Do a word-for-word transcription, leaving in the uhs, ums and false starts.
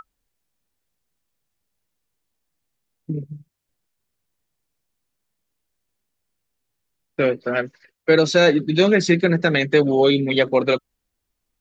Total. Pero, o sea, yo tengo que decir que honestamente voy muy acorde